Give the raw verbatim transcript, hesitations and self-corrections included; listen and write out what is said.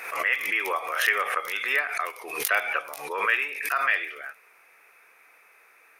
Actualment viu amb la seva família al comtat de Montgomery, a Maryland.